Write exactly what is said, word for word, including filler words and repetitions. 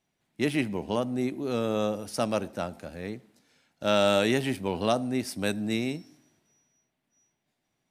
Ježíš byl hladný, uh, Samaritánka, hej. Uh, Ježíš byl hladný, smedný